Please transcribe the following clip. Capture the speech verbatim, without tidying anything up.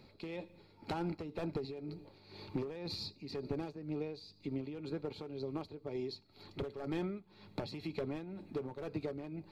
que tanta i tanta gent, milers i centenars de milers i milions de persones del nostre país reclamem pacíficament, democràticament